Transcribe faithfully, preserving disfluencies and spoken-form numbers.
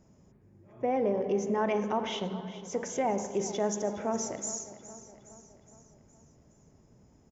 Failure is not an option, success is just a process.